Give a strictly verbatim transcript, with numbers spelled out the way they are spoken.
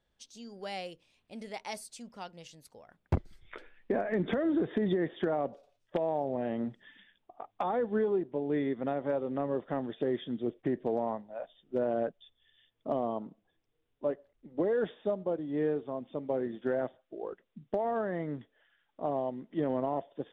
you weigh into the S two cognition score? Yeah, in terms of C J Stroud falling, I really believe, and I've had a number of conversations with people on this, that um, like where somebody is on somebody's draft board, barring um, you know an off the